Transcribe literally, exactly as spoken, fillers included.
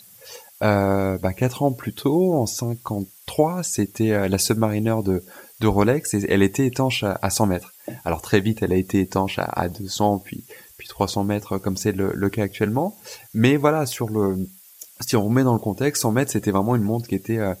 Euh, bah, quatre ans plus tôt, en cinquante-trois, c'était euh, la Submariner de, de Rolex et elle était étanche à, à cent mètres. Alors très vite, elle a été étanche à, à deux cents, puis, puis trois cents mètres, comme c'est le, le cas actuellement. Mais voilà, sur le, si on remet dans le contexte, cent mètres, c'était vraiment une montre qui était, euh,